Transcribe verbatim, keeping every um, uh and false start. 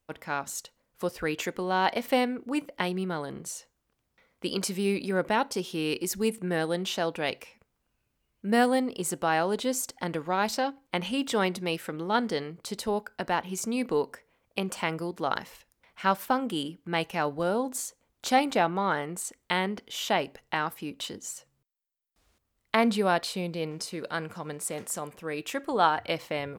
podcast for three R R R F M with Amy Mullins. The interview you're about to hear is with Merlin Sheldrake. Merlin is a biologist and a writer, and he joined me from London to talk about his new book, Entangled Life: How Fungi Make Our Worlds, Change Our Minds, and Shape Our Futures. And you are tuned in to Uncommon Sense on three R R R F M